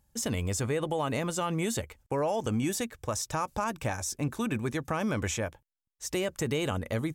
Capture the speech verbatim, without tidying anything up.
Listening is available on Amazon Music for all the music plus top podcasts included with your Prime membership. Stay up to date on everything